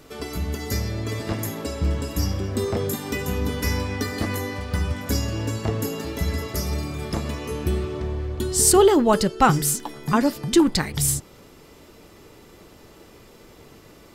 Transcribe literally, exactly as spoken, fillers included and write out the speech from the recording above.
Solar water pumps are of two types.